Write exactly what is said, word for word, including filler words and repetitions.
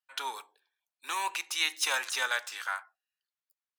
matut nongo gitye cal cal atika.